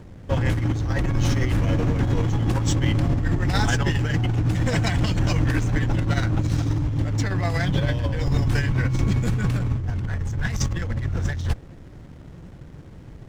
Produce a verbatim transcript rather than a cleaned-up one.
Saw him. He was hiding in the shade, by the way, folks. We weren't speeding. We were not I speeding. I don't think. I don't know if we were speeding or not. That turbo engine oh. actually did a little dangerous. It's a nice feel when you get those extra